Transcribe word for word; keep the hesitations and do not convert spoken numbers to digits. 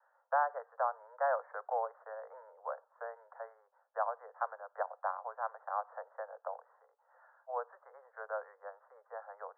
大家可以知道，你应该有学过一些印尼文，所以你可以了解他们的表达或者他们想要呈现的东西。我自己一直觉得语言是一件很有